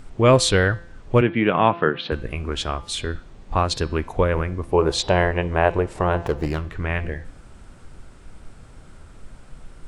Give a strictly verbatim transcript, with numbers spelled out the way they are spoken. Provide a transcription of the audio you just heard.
"Well, sir, what have you to offer?" said the English officer, positively quailing before the stern and manly front of the young commander.